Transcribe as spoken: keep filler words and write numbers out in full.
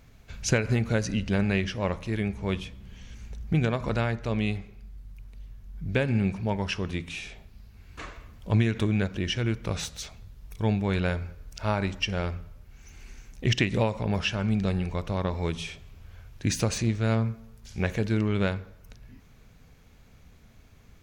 Szeretnénk, ha ez így lenne, és arra kérünk, hogy minden akadályt, ami bennünk magasodik a méltó ünneplés előtt, azt rombolj le, háríts el, és tégy alkalmassá mindannyiunkat arra, hogy tiszta szívvel, neked örülve,